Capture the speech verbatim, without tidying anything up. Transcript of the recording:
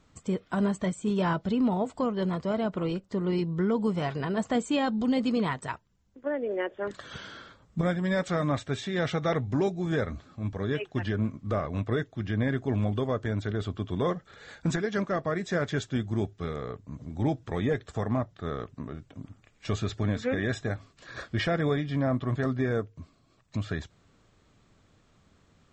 Anastasia Primov, coordonatoarea proiectului Bloguvern. Anastasia, bună dimineața! Bună dimineața! Bună dimineața, Anastasia! Așadar, Bloguvern, un proiect, exact. cu gen... da, un proiect cu genericul Moldova pe înțelesul tuturor. Înțelegem că apariția acestui grup, grup, proiect, format, ce o să spuneți uh-huh. că este, își are originea într-un fel de, cum să-i spun,